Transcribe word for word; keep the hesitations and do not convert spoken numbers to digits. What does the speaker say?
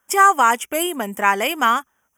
જ્યાં વાજપેયી મંત્રાલયમાં